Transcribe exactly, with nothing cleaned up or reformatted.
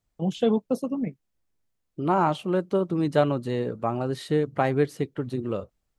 সমস্যায় ভুগতেছো তুমি? না আসলে তো তুমি জানো যে বাংলাদেশে প্রাইভেট সেক্টর যেগুলো